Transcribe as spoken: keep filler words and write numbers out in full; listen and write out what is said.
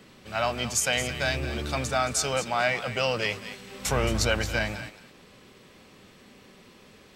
I don't need to say anything. When it comes down to it, my ability proves everything.